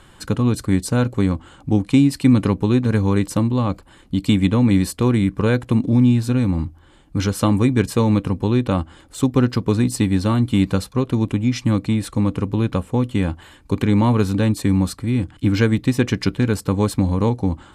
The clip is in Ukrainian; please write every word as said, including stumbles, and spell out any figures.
З католицькою церквою був київський митрополит Григорій Цамблак, який відомий в історії проектом унії з Римом. Вже сам вибір цього митрополита, всупереч опозиції Візантії та спротиву тодішнього київського митрополита Фотія, котрий мав резиденцію в Москві, і вже від тисяча чотириста восьмого року